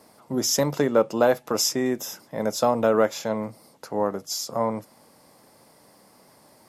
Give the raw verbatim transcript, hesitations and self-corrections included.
We simply let life proceed in its own direction toward its own